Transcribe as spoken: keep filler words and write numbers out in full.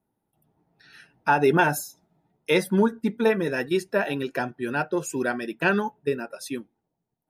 Además, es múltiple medallista en el Campeonato Suramericano de Natación.